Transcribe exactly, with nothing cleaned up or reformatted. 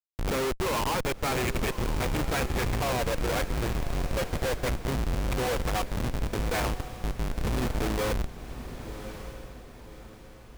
So if you're a hybrid value unit, and you fancy a car that will actually let the air doors up and down, you need to uh,